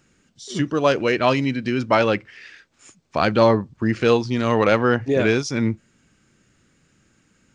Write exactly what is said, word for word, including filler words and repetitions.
super lightweight. All you need to do is buy like five dollar refills, you know, or whatever yeah. it is, and